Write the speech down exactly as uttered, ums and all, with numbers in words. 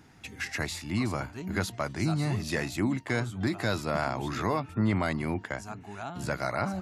Шчасліва гаспадыня, зязюлька ды каза ўжо не манюка. За гара